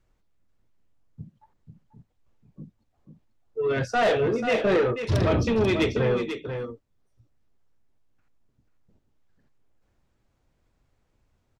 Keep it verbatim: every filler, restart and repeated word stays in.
तो ऐसा है, मूवी देख रहे हो? कौन सी मूवी देख रहे हो? देख रहे हो